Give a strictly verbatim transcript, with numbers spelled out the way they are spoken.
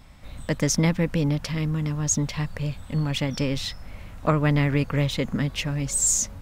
But there's never been a time when I wasn't happy in what I did or when I regretted my choice.